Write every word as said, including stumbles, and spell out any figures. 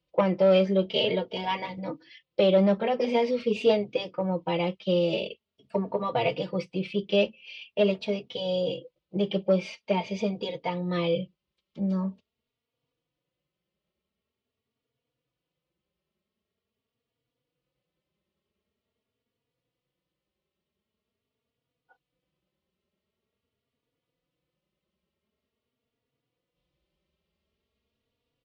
cuánto es lo que, lo que ganas, ¿no? Pero no creo que sea suficiente como para que, como, como para que justifique el hecho de que, de que pues te hace sentir tan mal, ¿no?